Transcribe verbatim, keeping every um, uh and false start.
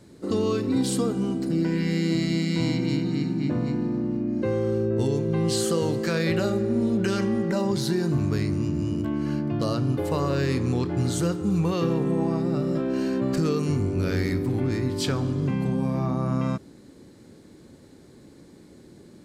Tối xuân thì ôm sầu cay đắng đớn đau riêng mình, tan phai một giấc mơ hoa thương ngày vui trong